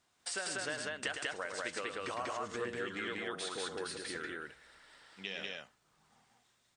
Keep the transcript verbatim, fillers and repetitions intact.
sends, sends death, death threats, threats because, because God, God forbid your leaderboard score disappeared. Yeah. yeah.